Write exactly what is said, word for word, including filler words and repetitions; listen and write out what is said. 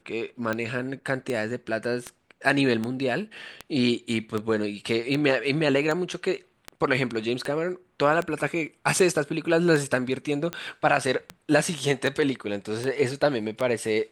que manejan cantidades de platas a nivel mundial y, y pues bueno, y que y me, y me alegra mucho que, por ejemplo, James Cameron, toda la plata que hace de estas películas las está invirtiendo para hacer la siguiente película. Entonces, eso también me parece